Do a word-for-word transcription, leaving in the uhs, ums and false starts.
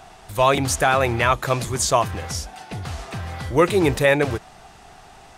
Volume styling now comes with softness. Working in tandem with